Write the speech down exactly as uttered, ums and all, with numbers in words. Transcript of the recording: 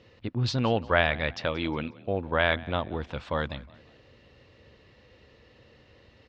It was an old rag, I tell you, an old rag not worth a farthing.